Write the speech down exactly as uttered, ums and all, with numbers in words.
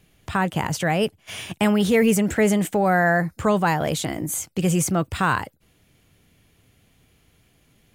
podcast, right? And we hear he's in prison for parole violations because he smoked pot.